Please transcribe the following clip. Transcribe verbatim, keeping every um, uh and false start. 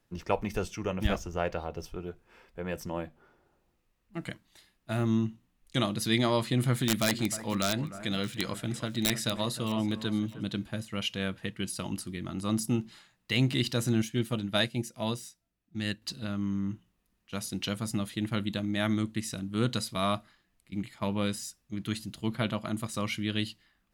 Und ich glaube nicht, dass Judah eine ja. feste Seite hat. Das würde wäre mir jetzt neu. Okay. Ähm, genau, deswegen aber auf jeden Fall für die Vikings O-Line, generell für die Offense halt die nächste Herausforderung mit dem, mit dem Pass-Rush der Patriots da umzugehen. Ansonsten denke ich, dass in dem Spiel vor den Vikings aus mit ähm, Justin Jefferson auf jeden Fall wieder mehr möglich sein wird. Das war gegen die Cowboys durch den Druck halt auch einfach sau schwierig.